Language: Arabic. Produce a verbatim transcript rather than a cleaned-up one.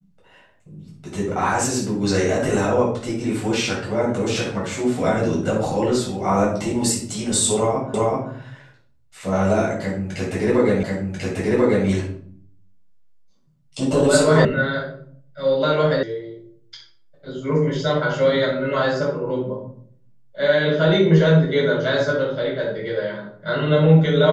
بتبقى حاسس بجزيئات الهواء بتجري في وشك بقى، انت وشك مكشوف وقاعد قدام خالص وعلى مئتين وستين السرعة. فلا كان كانت تجربة جميلة. انت والله نفسك الواحد برضه. والله الواحد الظروف مش سامحة شوية إنه عايز يسافر أوروبا. آه، الخليج مش قد كده، مش عايز أسافر الخليج قد كده يعني يعني أنا ممكن لو